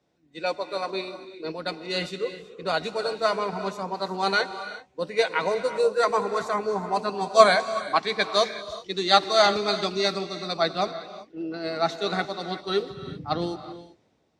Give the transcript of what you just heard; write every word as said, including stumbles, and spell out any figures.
জিলা উপায়ুক্তক আমি মেম'ৰেণ্ডাম দি আহিছিলোঁ, কিন্তু আজি পৰ্যন্ত আমাৰ সমস্যা সমাধান হোৱা নাই। গতিকে আগন্তুক যদি আমাৰ সমস্যাসমূহ সমাধান নকৰে মাটিৰ ক্ষেত্ৰত, কিন্তু ইয়াতকৈ আমি মানে জমি আন্দোলন কৰিবলৈ বাধ্য হ'ম, ৰাষ্ট্ৰীয় ঘাইপথ অৱৰোধ কৰিম আৰু